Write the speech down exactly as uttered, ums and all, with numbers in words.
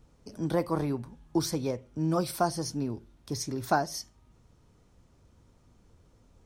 Recorriu, ocellet, no hi faces niu, que si l'hi fas...